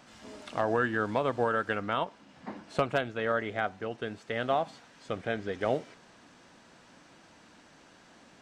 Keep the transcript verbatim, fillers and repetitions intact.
are where your motherboard are going to mount. Sometimes they already have built-in standoffs, sometimes they don't.